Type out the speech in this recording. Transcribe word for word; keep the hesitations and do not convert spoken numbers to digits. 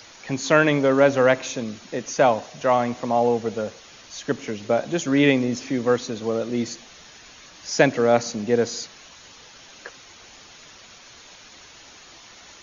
concerning the resurrection itself, drawing from all over the Scriptures. But just reading these few verses will at least center us and get us